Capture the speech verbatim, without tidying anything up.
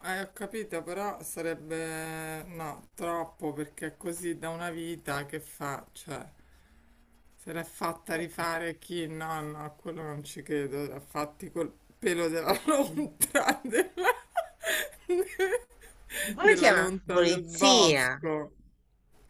Eh, ho capito, però sarebbe no, troppo perché è così da una vita che fa, cioè, se l'è fatta rifare chi? No, no, a quello non ci credo, l'ha fatti col pelo della lontra, della, Come della chiamano? lontra del Polizia. bosco.